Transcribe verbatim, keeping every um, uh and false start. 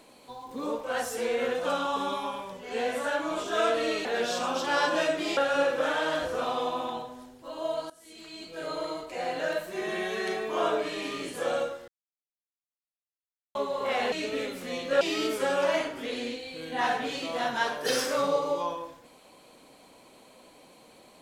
Pour passer le temps, les amours jolis ne changent un demi de vingt ans. Aussitôt qu'elle fut promise, elle dit une fille de mise, elle prit l'habit d'un matelot.